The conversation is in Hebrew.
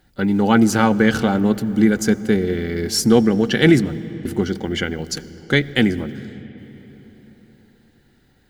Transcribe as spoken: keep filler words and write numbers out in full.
אני נורא נזהר באיך לענות בלי לצאת אה, סנוב, למרות שאין לי זמן לפגוש את כל מי שאני רוצה, אוקיי? אין לי זמן.